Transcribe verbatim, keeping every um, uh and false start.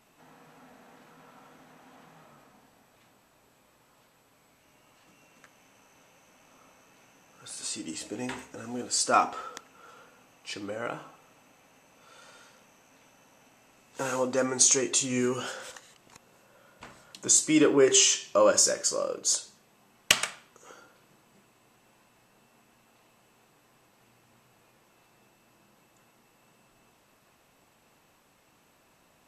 That's the C D spinning, and I'm going to stop Chimera. And I will demonstrate to you the speed at which O S X loads.